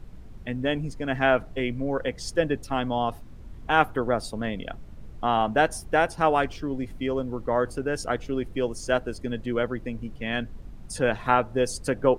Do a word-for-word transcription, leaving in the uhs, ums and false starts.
and then he's going to have a more extended time off after WrestleMania. Um, that's that's how I truly feel in regards to this. I truly feel that Seth is going to do everything he can to have this to go